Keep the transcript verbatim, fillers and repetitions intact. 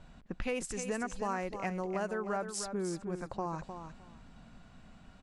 The paste is then applied and the leather rubbed smooth with a cloth.